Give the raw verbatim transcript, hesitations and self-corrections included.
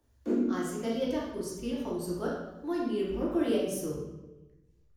আজিকালি এটা সুস্থিৰ সংযোগত মই নিৰ্ভৰ কৰি আহিছোঁ।